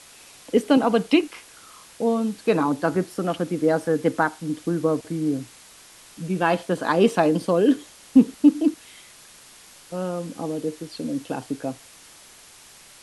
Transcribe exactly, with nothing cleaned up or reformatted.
ist dann aber dick und genau, da gibt es dann auch diverse Debatten drüber, wie, wie weich das Ei sein soll. ähm, aber das ist schon ein Klassiker.